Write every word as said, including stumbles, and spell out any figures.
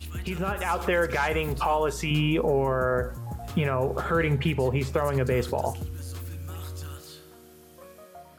he's not out there guiding policy or, you know, hurting people. He's throwing a baseball.